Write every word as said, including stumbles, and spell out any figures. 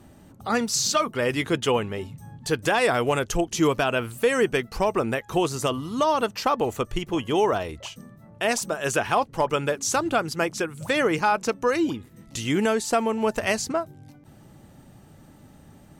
I'm so glad you could join me. Today I want to talk to you about a very big problem that causes a lot of trouble for people your age. Asthma is a health problem that sometimes makes it very hard to breathe. Do you know someone with asthma?